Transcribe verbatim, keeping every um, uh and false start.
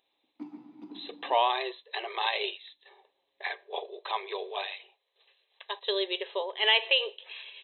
surprised and amazed at what will come your way. That's really beautiful. And I think